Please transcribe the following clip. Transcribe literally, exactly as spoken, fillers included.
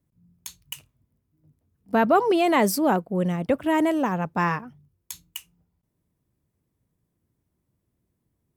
Babanmu yana zuwa gona duk ranar Laraba.